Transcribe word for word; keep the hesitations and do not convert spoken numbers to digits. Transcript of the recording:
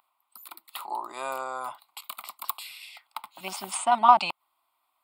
Victoria. This is Samadhi.